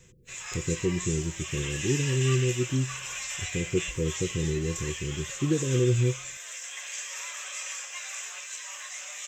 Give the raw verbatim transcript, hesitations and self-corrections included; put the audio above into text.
تشکر میکنم از اینکه شنونده برنامه ما بودید. از طرف پارسا کامیابیان تشکر از سود برنامه ها.